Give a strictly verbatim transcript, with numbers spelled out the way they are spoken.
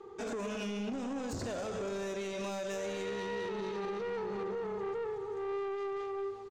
ശബരിമലയിൽ